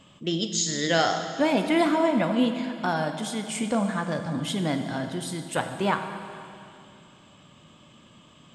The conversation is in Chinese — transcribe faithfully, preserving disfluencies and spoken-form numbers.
离职了。对，就是他会很容易呃，就是驱动他的同事们呃，就是转调。